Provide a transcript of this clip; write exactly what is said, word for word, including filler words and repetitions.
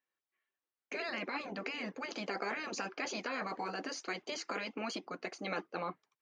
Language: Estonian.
Küll ei paindu keel puldi taga rõõmsalt käsi taeva poole tõstvaid diskoritmuusikuteks nimetama.